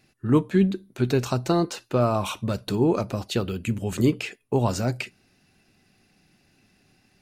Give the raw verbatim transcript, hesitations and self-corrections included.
L'Opud peut être atteinte par bateau à partir de Dubrovnik, Orašák.